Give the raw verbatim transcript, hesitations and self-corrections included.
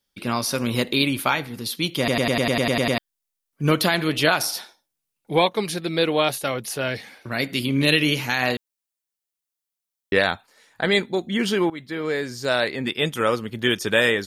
And all of a sudden we hit eighty-five here this weekend. No time to adjust. Welcome to the Midwest, I would say. Right? The humidity has... Yeah. I mean, well, usually what we do is uh, in the intros, and we can do it today, is